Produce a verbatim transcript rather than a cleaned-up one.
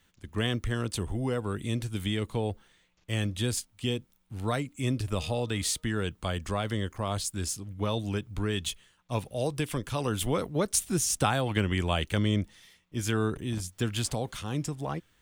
the grandparents or whoever into the vehicle and just get right into the holiday spirit by driving across this well-lit bridge of all different colors. What what's the style going to be like? I mean, is there is there just all kinds of light?